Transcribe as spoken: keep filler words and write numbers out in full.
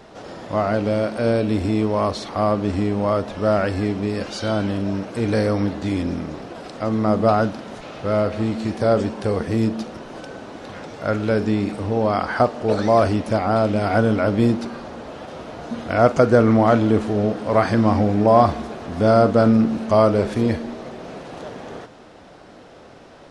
وعلى آله وأصحابه وأتباعه بإحسان إلى يوم الدين. أما بعد، ففي كتاب التوحيد الذي هو حق الله تعالى على العبيد عقد المؤلف رحمه الله بابا قال فيه: